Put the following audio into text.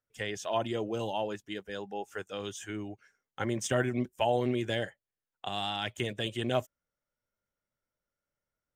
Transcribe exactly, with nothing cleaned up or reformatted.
case, audio will always be available for those who, I mean, started following me there. Uh, I can't thank you enough.